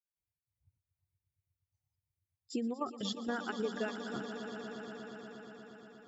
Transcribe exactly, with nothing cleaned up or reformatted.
Кино «Жена олигарха».